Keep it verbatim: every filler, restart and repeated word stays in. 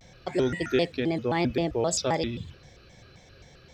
आप लोग देख के दुआएं दें बहुत सारी।